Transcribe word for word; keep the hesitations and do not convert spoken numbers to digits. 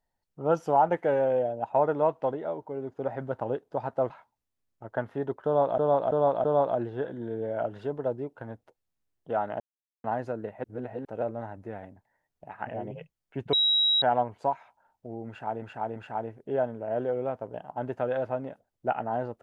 بس وعندك آه، يعني حوار اللي هو الطريقة، وكل دكتور يحب طريقته. حتى الح- كان في دكتورة دكتورة الج- الجبرا دي، وكانت يعني انا عايز اللي يحل اللي يحل الطريقة اللي انا هديها هنا. ايوه. يعني في طرق فعلا صح، ومش عارف مش عارف مش عارف ايه. يعني العيال يقولوا لها طب يعني عندي طريقة ثانية، لا انا عايز